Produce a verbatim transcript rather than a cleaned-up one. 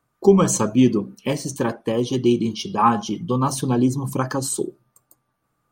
Como é sabido, essa estratégia de identidade do nacionalismo fracassou